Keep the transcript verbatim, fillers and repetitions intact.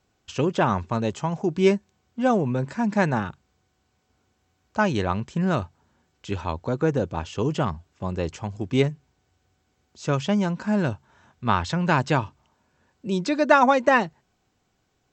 手掌放在窗户边，让我们看看啊。大野狼听了，只好乖乖的把手掌放在窗户边。小山羊看了，马上大叫：“你这个大坏蛋！